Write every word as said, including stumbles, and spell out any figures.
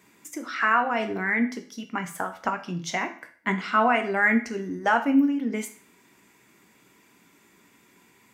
to how I learned to keep my self-talk in check and how I learned to lovingly listen